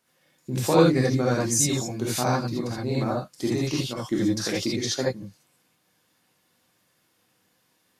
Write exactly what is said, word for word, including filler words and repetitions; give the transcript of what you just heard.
Infolge der Liberalisierung befahren die Unternehmer lediglich noch gewinnträchtige Strecken.